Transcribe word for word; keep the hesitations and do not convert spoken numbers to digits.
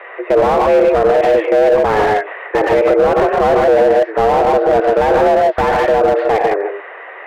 The long-range relationship required, and we could not afford this for almost a level fraction of a second.